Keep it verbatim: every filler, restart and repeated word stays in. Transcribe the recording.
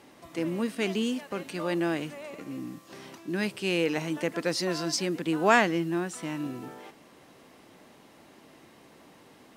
Estoy muy feliz porque, bueno, este, no es que las interpretaciones son siempre iguales, ¿no? O sea,